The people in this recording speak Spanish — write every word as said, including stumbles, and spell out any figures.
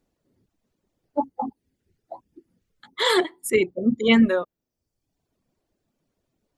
Sí, te entiendo.